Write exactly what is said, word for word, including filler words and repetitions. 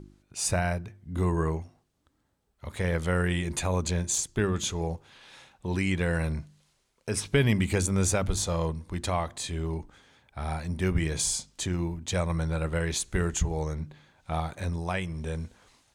Sadhguru, okay, a very intelligent, spiritual leader. And it's fitting because in this episode, we talked to uh, Indubious, two gentlemen that are very spiritual and uh, enlightened. And